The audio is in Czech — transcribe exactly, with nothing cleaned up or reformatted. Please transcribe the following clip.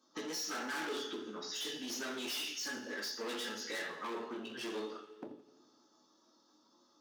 Teď snadná dostupnost všech významnějších center společenského a obchodního života.